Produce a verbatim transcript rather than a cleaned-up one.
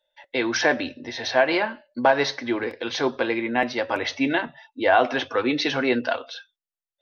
Eusebi de Cesarea va descriure el seu pelegrinatge a Palestina i a altres províncies orientals.